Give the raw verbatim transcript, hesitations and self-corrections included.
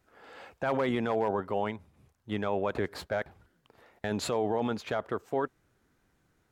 That way you know where we're going. You know what to expect. And so Romans chapter four